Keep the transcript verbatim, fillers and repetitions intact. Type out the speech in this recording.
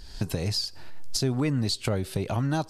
this to win this trophy. I'm now